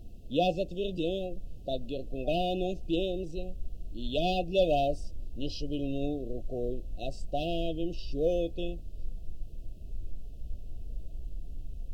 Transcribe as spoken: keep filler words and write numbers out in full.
Я затвердел, как Геркуланум в Пензе, и я для вас не шевельну рукой. Оставим счеты